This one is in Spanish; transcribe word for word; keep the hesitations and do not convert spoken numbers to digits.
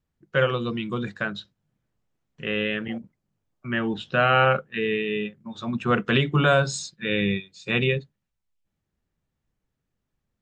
pero los domingos descanso. Eh, a mí me gusta, eh, me gusta mucho ver películas, eh, series.